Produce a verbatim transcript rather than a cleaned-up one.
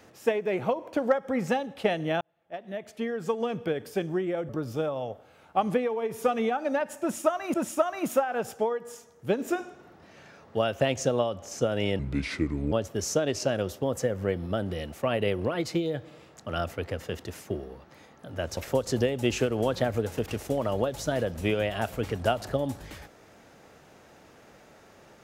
say they hope to represent Kenya at next year's Olympics in Rio, Brazil. I'm V O A's Sonny Young, and that's the sunny, the sunny side of sports. Vincent? Well, thanks a lot, Sonny. And be sure to watch the sunny side of sports every Monday and Friday right here on Africa fifty-four. And that's all for today. Be sure to watch Africa fifty-four on our website at V O A Africa dot com.